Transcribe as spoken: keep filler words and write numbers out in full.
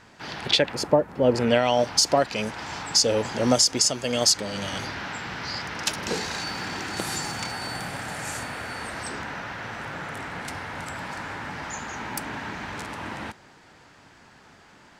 I checked the spark plugs and they're all sparking, so there must be something else going on.